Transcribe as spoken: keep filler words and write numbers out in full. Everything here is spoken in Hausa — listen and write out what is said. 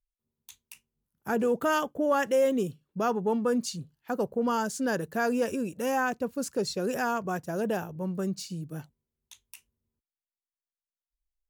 A doka kowa ɗaya ne, babu bambanci, haka kuma suna da kariya iri ɗaya ta fuskar shari'a ba tare da bambanci ba.